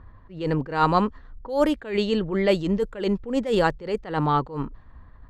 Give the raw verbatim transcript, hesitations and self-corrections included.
எனும் கிராமம் கோரிக்கழியில் உள்ள இந்துக்களின் புனித யாத்திரை தலமாகும்.